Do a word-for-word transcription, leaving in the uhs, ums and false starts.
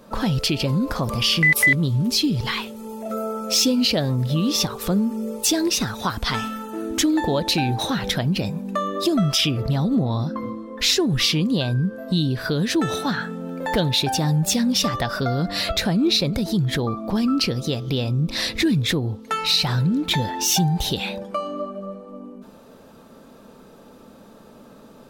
脍炙人口的诗词名句来。先生于晓峰，江夏画派，中国纸画传人，用纸描摹，数十年以河入画，更是将江夏的河传神地映入观者眼帘，润入赏者心田。